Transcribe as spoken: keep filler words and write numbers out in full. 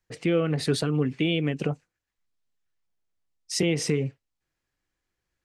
cuestiones, se usa el multímetro. Sí, sí.